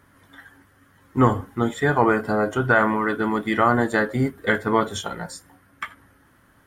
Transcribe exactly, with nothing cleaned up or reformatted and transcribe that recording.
نه. نکته قابل توجه در مورد مدیران جدید ارتباطشان است.